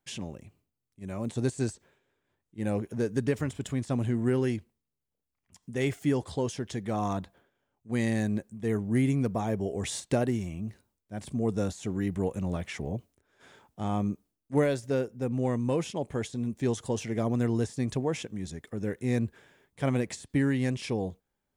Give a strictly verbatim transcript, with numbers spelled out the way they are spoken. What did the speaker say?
emotionally, you know? And so this is, you know, the, the difference between someone who really, they feel closer to God when they're reading the Bible or studying. That's more the cerebral intellectual. Um, whereas the the more emotional person feels closer to God when they're listening to worship music or they're in kind of an experiential